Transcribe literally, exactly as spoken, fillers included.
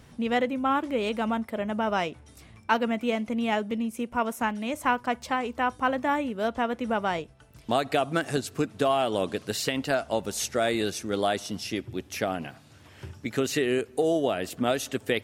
නිවැරදි මාර්ගයේ ගමන් කරන බවයි. අගමැති ඇන්තනි ඇල්බනීසි පවසන්නේ සාකච්ඡා ඉතා ඵලදායීව පැවති බවයි. My government has put dialogue at the centre of Australia's relationship with China because it is always most effective